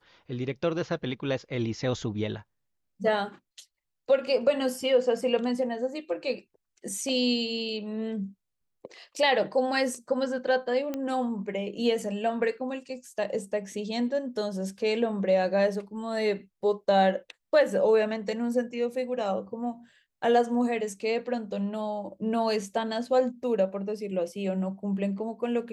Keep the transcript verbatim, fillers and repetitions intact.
El director de esa película es Eliseo Subiela. Ya, porque, bueno, sí, o sea, si lo mencionas así, porque sí, mm, claro, como es, como se trata de un hombre y es el hombre como el que está, está exigiendo, entonces que el hombre haga eso como de votar, pues obviamente en un sentido figurado, como a las mujeres que de pronto no, no están a su altura, por decirlo así, o no cumplen como con lo que